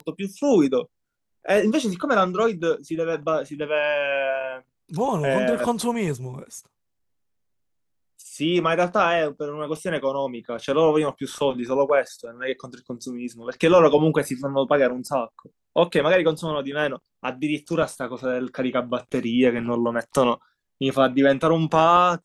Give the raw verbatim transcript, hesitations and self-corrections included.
più fluido. Eh, invece, siccome l'Android si deve, ba- si deve Buono, contro il eh, consumismo questo. sì, ma in realtà è per una questione economica, cioè loro vogliono più soldi, solo questo, e non è che contro il consumismo, perché loro comunque si fanno pagare un sacco. Ok, magari consumano di meno, addirittura sta cosa del caricabatterie che non lo mettono, mi fa diventare un pazzo.